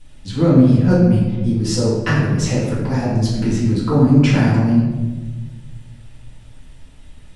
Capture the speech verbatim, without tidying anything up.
His room, he hugged me. He was so out of his head for gladness because he was going traveling.